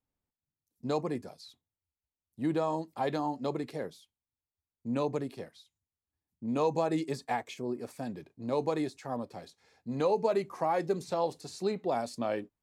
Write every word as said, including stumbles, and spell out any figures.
Nobody does. You don't, I don't, nobody cares. Nobody cares. Nobody is actually offended. Nobody is traumatized. Nobody cried themselves to sleep last night